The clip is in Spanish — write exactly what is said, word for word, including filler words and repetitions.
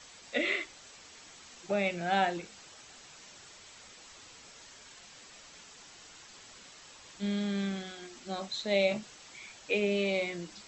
Bueno, dale. Mm, no sé. Eh,